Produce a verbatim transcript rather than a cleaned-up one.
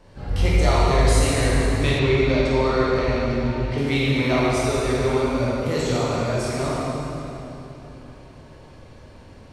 Kicked out their singer midway through that tour, and conveniently I was still there doing his job, I guess, you know?